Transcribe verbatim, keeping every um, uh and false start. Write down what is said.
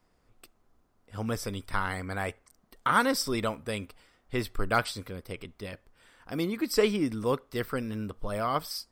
he'll miss any time, and I honestly don't think his production's going to take a dip. I mean, you could say he looked different in the playoffs,